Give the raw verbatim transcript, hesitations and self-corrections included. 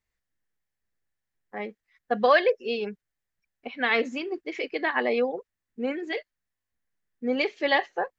طيب. طب بقولك ايه، احنا عايزين نتفق كده على يوم ننزل نلف لفة